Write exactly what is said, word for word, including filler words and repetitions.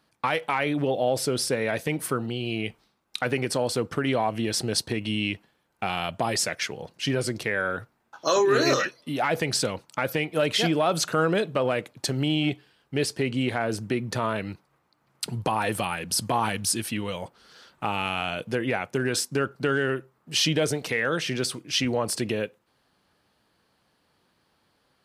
I, I will also say, I think for me, I think it's also pretty obvious Miss Piggy uh, bisexual. She doesn't care. Oh, really? It, it, I think so. I think like she yeah. loves Kermit, but like to me, Miss Piggy has big time bi vibes, vibes, if you will. Uh, they're yeah, they're just they're they're. She doesn't care. She just she wants to get